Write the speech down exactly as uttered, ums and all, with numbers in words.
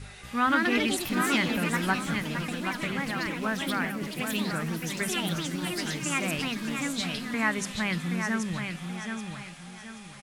Ronald gave his consent, though reluctantly, but he felt it was right that the Tingo who was risking his life for his sake, carry out his plans in his own way.